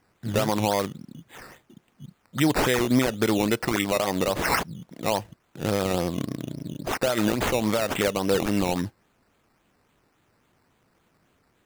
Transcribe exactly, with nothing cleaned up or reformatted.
mm. där man har gjort sig medberoende till varandras ja, eh, ställning som världsledande inom